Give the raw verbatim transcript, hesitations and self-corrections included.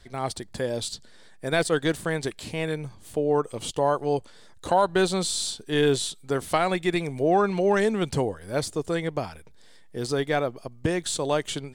diagnostic tests, and that's our good friends at Cannon Ford of Starkville. Car business is, they're finally getting more and more inventory. That's the thing about it, is they got a, a big selection